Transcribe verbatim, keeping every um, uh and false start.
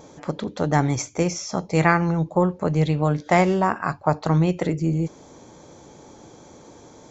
potuto da me stesso tirarmi un colpo di rivoltella a quattro metri di distanza.